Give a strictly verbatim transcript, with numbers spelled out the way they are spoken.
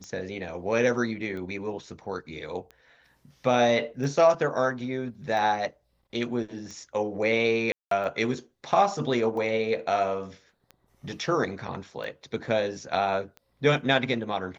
says, you know, whatever you do, we will support you. But this author argued that it was a way, uh, it was possibly a way of deterring conflict because, uh, not to get into modern